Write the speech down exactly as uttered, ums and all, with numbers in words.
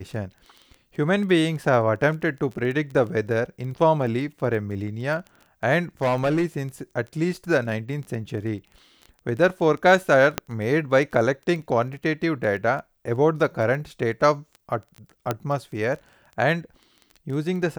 Human beings have attempted to predict the weather informally for a millennia and formally since at least the nineteenth century. Weather forecasts are made by collecting quantitative data about the current state of at atmosphere and using the